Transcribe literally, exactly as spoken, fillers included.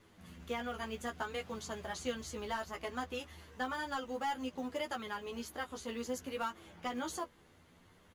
que han organitzat també concentracions similars aquest matí, demanen al govern i concretament al ministre José Luis Escrivá que no s'ha